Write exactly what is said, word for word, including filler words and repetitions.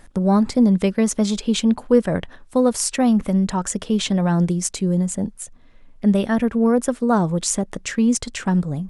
The wanton and vigorous vegetation quivered, full of strength and intoxication around these two innocents, and they uttered words of love which set the trees to trembling.